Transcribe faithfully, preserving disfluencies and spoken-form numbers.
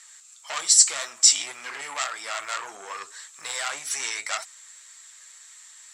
Oes gen ti unrhyw arian ar ôl neu ai fe gath